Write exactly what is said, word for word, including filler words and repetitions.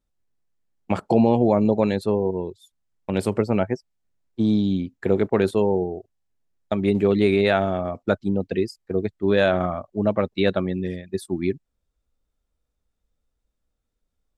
más cómodo jugando con esos, con esos personajes. Y creo que por eso también yo llegué a Platino tres. Creo que estuve a una partida también de, de subir.